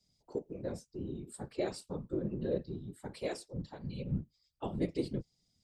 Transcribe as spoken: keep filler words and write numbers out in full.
gucken, dass die Verkehrsverbünde, die Verkehrsunternehmen auch wirklich eine